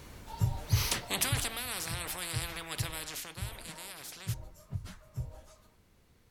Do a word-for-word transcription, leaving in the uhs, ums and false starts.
اینطور که من از حرفای هنری متوجه شدم ایده اصلی